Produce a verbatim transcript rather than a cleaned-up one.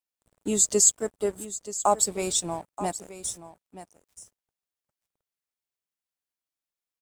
Use descriptive, use descriptive observational, observational methods. methods.